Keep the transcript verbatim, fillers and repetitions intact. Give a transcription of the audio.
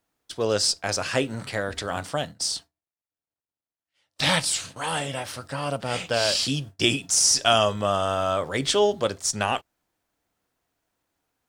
Willis as a heightened character on Friends. That's right. I forgot about that. He dates um, uh, Rachel, but it's not.